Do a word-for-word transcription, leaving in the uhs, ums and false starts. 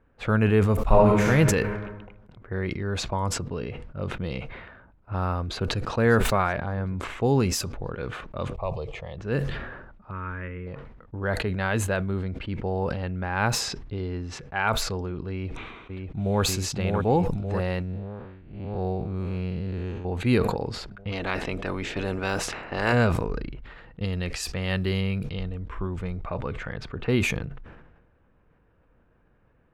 alternative of public transit. Very irresponsibly of me. Um, so to clarify, I am fully supportive of public transit. I recognize that moving people en masse is absolutely more sustainable than vehicles. And I think that we should invest heavily in expanding and improving public transportation.